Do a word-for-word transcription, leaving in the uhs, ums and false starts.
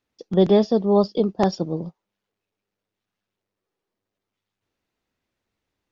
The desert was impassable.